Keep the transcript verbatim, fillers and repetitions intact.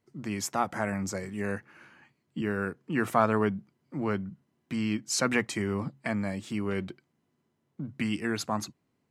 these thought patterns that your your your father would would be subject to, and that he would be irresponsible.